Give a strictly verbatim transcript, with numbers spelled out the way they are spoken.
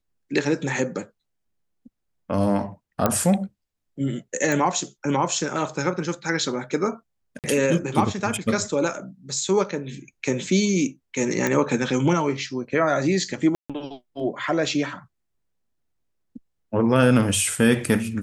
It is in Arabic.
اللي خلتني احبك. اه عارفه. م- انا ما اعرفش انا ما اعرفش انا افتكرت اني شفت حاجه شبه كده. آه، ما شفته اعرفش بس انت عارف مش فاكر. الكاست ولا لا، بس هو كان كان في كان يعني هو كان غير منى وش- وكريم عبد العزيز، كان في برضه حلا شيحه. والله انا مش فاكر